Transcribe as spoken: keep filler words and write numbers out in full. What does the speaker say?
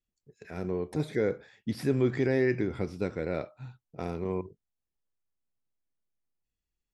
あの、確かいつでも受けられるはずだから、あの、